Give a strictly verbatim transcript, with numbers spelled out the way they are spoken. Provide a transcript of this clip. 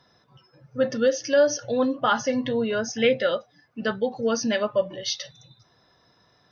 With Whistler's own passing two years later, the book was never published.